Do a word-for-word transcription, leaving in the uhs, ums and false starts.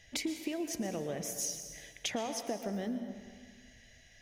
Two Fields medalists, Charles Fefferman